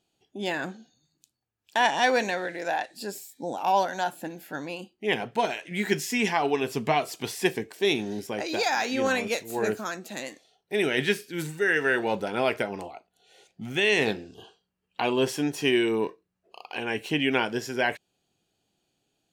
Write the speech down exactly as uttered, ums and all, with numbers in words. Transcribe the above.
Yeah. I, I would never do that. Just all or nothing for me. Yeah, but you can see how when it's about specific things like that. Yeah, you, you want to get to worth... the content. Anyway, it just it was very, very well done. I like that one a lot. Then I listened to, and I kid you not, this is actually